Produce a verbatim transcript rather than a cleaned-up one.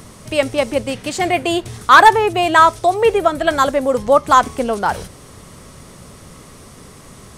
MP అభ్యర్థి కిషన్ రెడ్డి అరవై వేల తొమ్మిది వందల నలభై మూడు ఓట్ల ఆధిక్యంలో ఉన్నారు.